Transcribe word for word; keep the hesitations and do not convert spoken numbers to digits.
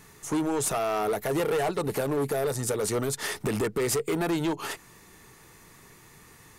Fuimos a la calle Real, donde quedan ubicadas las instalaciones del D P S en Nariño.